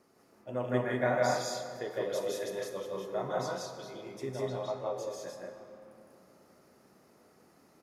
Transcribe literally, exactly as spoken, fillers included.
En el primer cas, fer que les peces d'aquests dos programes es utilitzin en el marc del sistema.